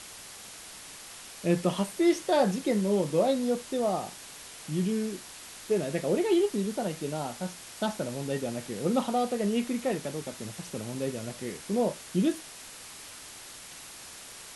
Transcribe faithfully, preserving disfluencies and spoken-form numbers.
えっと、発生した事件の度合いによっては、許せない。だから俺が許す許さないっていうのは、刺したら問題ではなく、俺の腹渡が煮えくり返るかどうかっていうのは刺したら問題ではなく、その、許す